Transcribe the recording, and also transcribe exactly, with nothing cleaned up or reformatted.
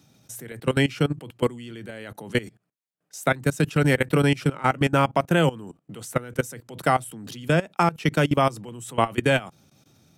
Si Retronation podporují lidé jako vy. Staňte se členy Retronation Army na Patreonu, dostanete se k podcastům dříve a čekají vás bonusová videa.